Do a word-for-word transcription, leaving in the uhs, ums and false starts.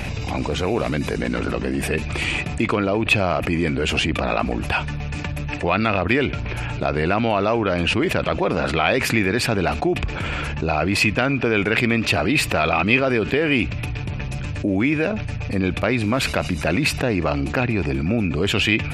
aunque seguramente menos de lo que dice, y con la hucha pidiendo, eso sí, para la multa. O Anna Gabriel, la del amo a Laura en Suiza, ¿te acuerdas? La ex lideresa de la C U P, la visitante del régimen chavista, la amiga de Otegi, huida en el país más capitalista y bancario del mundo, eso sí,